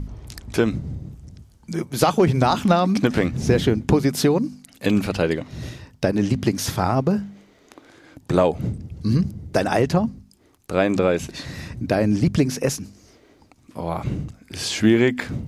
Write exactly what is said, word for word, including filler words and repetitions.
Tim. Sag ruhig einen Nachnamen. Knipping. Sehr schön. Position? Innenverteidiger. Deine Lieblingsfarbe? Blau. Mhm. Dein Alter? dreiunddreißig. Dein Lieblingsessen? Oh, ist schwierig.